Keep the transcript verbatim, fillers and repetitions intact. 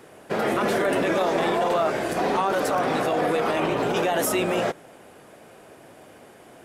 I'm just ready to go, man. You know what? Uh, all the talking is over with, man. He, he got to see me.